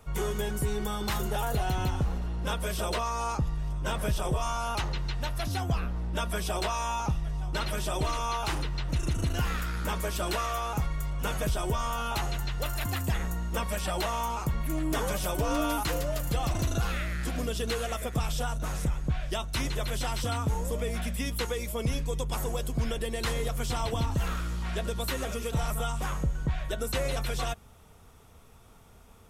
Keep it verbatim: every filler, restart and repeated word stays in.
Yo même si maman dala, n'a fait shawa, n'a fait shawa, n'a fait shawa, n'a fait shawa, n'a fait shawa, n'a fait shawa, n'a fait shawa, n'a fait shawa, n'a fait shawa. Tout le monde en général a fait pas chat. Y'a trip, y'a fait chacha. Son pays qui trip, son pays funny. Quand on passe ouais, tout le monde en N L A, y'a fait shawa. Y'a dépensé, y'a joué de raza. Y'a dansé, y'a fait chat.